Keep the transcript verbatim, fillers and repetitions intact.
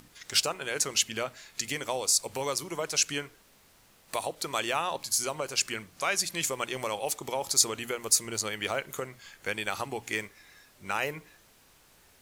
gestandenen älteren Spieler, die gehen raus. Ob Borgasude weiterspielen, behaupte mal ja. Ob die zusammen weiterspielen, weiß ich nicht, weil man irgendwann auch aufgebraucht ist, aber die werden wir zumindest noch irgendwie halten können. Werden die nach Hamburg gehen? Nein.